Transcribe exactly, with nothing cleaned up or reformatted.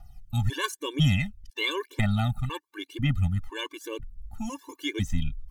অভিলাষ টমীয়ে তেওঁৰ খেলনাওখনত পৃথিৱী ভ্ৰমি ফুৰাৰ পিছত খুব সুখী হৈছিল।